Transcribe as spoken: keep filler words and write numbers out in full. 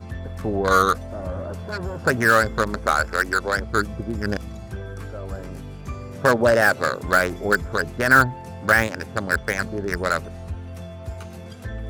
for uh, a service, like you're going for a massage, or you're going for to get your nails, you're going for whatever, right? Or it's for a dinner, right? And it's somewhere fancy or whatever.